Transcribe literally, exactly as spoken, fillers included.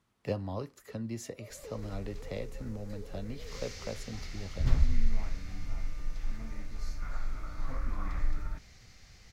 Der Markt kann diese Externalitäten momentan nicht repräsentieren.